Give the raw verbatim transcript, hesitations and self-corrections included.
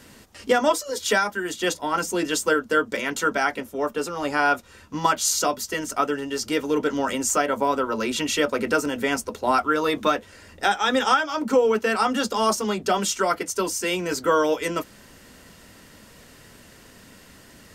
Yeah, most of this chapter is just, honestly, just their, their banter back and forth. Doesn't really have much substance other than just give a little bit more insight of all their relationship. Like, it doesn't advance the plot, really. But, I mean, I'm, I'm cool with it. I'm just awesomely dumbstruck at still seeing this girl in the